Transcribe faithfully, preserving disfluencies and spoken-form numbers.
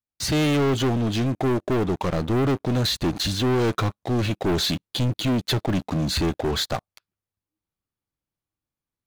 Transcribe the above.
西洋上の巡航高度から動力なしで地上へ滑空飛行し、緊急着陸に成功した。